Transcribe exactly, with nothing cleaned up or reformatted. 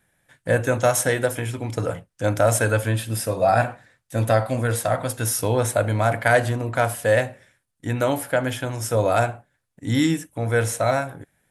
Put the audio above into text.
É tentar sair da frente do computador, tentar sair da frente do celular, tentar conversar com as pessoas, sabe? Marcar de ir num café e não ficar mexendo no celular e conversar.